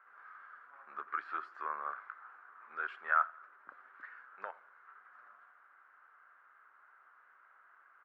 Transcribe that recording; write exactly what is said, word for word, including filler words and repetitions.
да присъства на днешния акт. Но